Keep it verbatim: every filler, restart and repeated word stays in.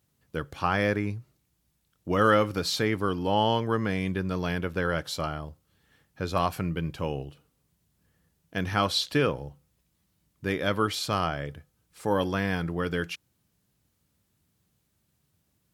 their piety, whereof the savour long remained in the land of their exile, has often been told, and how still they ever sighed for a land where their